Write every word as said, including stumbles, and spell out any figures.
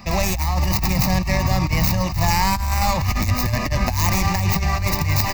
We all just kiss under the mistletoe. It's a divided night at Christmas.